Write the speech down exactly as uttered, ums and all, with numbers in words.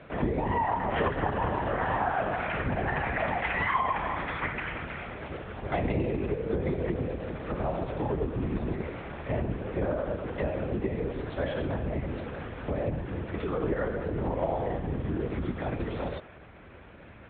Especially when you feel like you're all in, you kind of yourself.